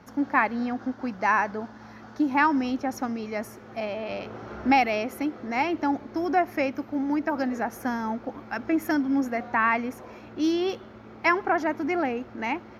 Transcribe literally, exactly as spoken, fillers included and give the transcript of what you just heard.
com carinho, com cuidado, que realmente as famílias é, merecem, né? Então, tudo é feito com muita organização, com, pensando nos detalhes, e é um projeto de lei, né?